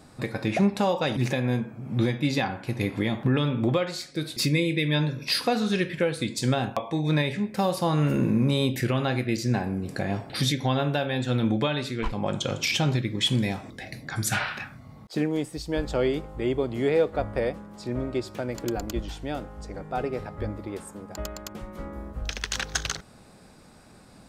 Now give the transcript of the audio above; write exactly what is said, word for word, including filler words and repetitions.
같은 흉터가 일단은 눈에 띄지 않게 되고요. 물론 모발 이식도 진행이 되면 추가 수술이 필요할 수 있지만 앞부분에 흉터선이 드러나게 되지는 않으니까요. 굳이 권한다면 저는 모발 이식을 더 먼저 추천드리고 싶네요. 네, 감사합니다. 질문 있으시면 저희 네이버 뉴헤어 카페 질문 게시판에 글 남겨주시면 제가 빠르게 답변 드리겠습니다.